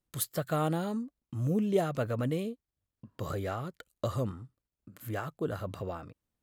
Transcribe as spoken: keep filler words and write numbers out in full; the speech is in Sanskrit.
पुस्तकानां मूल्यावगमने भयात् अहं व्याकुलः भवामि।